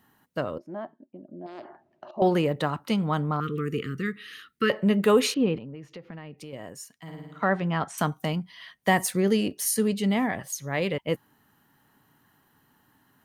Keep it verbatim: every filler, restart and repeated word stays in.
those, not, you know, not wholly adopting one model or the other, but negotiating these different ideas and carving out something that's really sui generis, right? It,